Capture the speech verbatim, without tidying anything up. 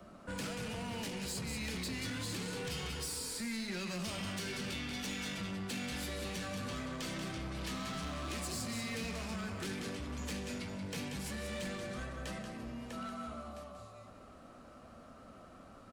Sea of tears, sea of a heartbreak. It's a sea of a heartbreak.